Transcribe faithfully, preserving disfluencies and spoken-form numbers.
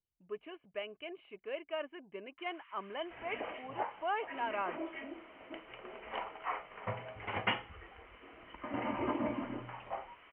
بہٕ چھُس بینٛک کٮ۪ن شِکٲرۍ قرضہٕ دِنہٕ کٮ۪ن عملن پٮ۪ٹھ پوٗرٕ پٲٹھۍ ناراض۔